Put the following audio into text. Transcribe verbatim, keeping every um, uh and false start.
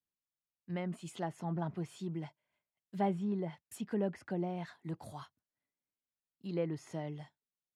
Même si cela semble impossible, Vasile, psychologue scolaire, le croit. Il est le seul,